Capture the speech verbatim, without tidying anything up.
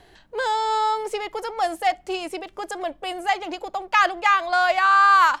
มึงชีวิตกูจะเหมือนเศรษฐีชีวิตกูจะเหมือนปรินเซสอย่างที่กูต้องการทุกอย่างเลยอะ